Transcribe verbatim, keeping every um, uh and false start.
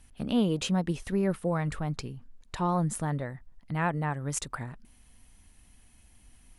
In age, he might be three or four and twenty, tall and slender, an out-and-out aristocrat.